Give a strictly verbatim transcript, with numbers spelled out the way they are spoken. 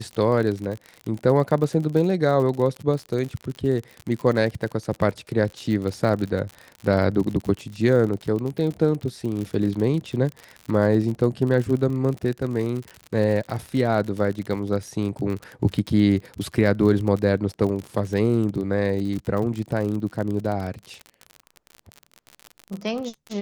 histórias, né? Então acaba sendo bem legal, eu gosto bastante porque me conecta com essa parte criativa, sabe? Da, da- do, do cotidiano, que eu não tenho tanto assim, infelizmente, né? Mas então que me ajuda a me manter também é, afiado, vai, digamos assim, com o que, que os criadores modernos estão fazendo, né? E para onde está indo o caminho da arte. Entendi.